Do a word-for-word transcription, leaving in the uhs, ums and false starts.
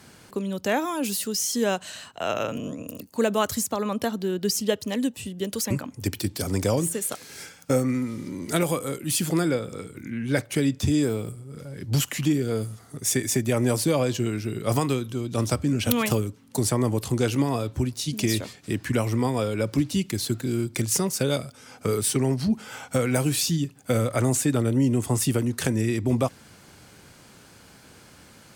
communautaire. Je suis aussi euh, euh, collaboratrice parlementaire de, de Sylvia Pinel depuis bientôt cinq ans. Députée de Tarn-et-Garonne. C'est ça. Euh, alors, euh, Lucie Fournel, euh, l'actualité euh, est bousculée euh, ces, ces dernières heures. Et je, je, avant de, de, d'entamer le chapitre oui. concernant votre engagement euh, politique et, et plus largement euh, la politique, ce que, quel sens elle a, euh, selon vous, euh, la Russie euh, a lancé dans la nuit une offensive en Ukraine et, et bombarde